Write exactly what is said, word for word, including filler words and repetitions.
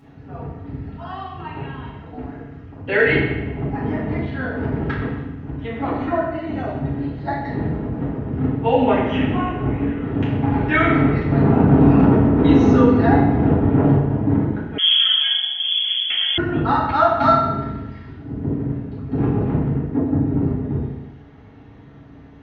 Oh my God. thirty? I get a picture. Give me a short video, fifteen seconds. Oh my God. Dude. He's so dead. Up, up, up.